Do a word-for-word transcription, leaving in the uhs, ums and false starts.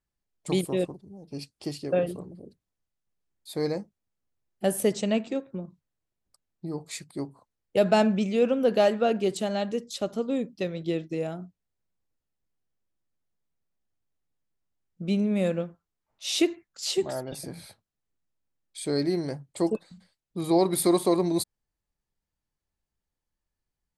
Çok soru Biliyorum. sordum ya. Keşke, keşke bunu Öyle. sormasaydım. Söyle. Ha, seçenek yok mu? Yok, şık yok. Ya ben biliyorum da galiba geçenlerde Çatalhöyük de mi girdi ya? Bilmiyorum. Şık şık. Maalesef. Söyleyeyim mi? Çok zor bir soru sordum. Bunu